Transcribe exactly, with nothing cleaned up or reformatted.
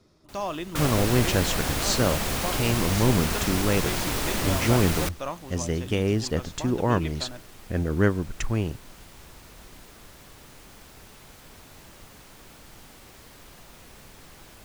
Colonel Winchester himself came a moment too late and joined them as they gazed at the two armies and the river between.